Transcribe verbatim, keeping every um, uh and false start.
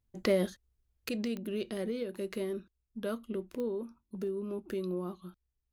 tek ki digri aryo keken dok lupu obin umo piny woko